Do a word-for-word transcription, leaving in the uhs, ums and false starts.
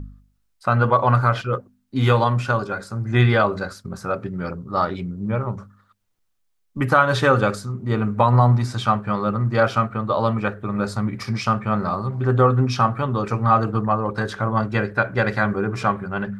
Sen de ba- ona karşı iyi olan bir şey alacaksın. Lilia alacaksın mesela, bilmiyorum. Daha iyi mi bilmiyorum ama. Bir tane şey alacaksın. Diyelim banlandıysa şampiyonların, diğer şampiyonu da alamayacak durumdaysan bir üçüncü şampiyon lazım. Bir de dördüncü şampiyon da çok nadir durumlarda ortaya çıkarman gereken, gereken böyle bir şampiyon. Hani